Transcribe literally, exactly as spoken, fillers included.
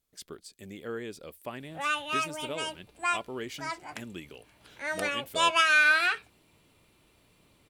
experts in the areas of finance, business development, operations, and legal. More info